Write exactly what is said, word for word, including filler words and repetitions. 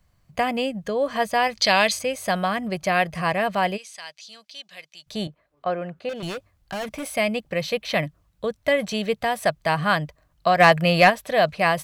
ने दो हज़ार चार से समान विचारधारा वाले साथियों की भर्ती की और उनके लिए अर्धसैनिक प्रशिक्षण, उत्तरजीविता सप्ताहांत और आग्नेयास्त्र अभ्यास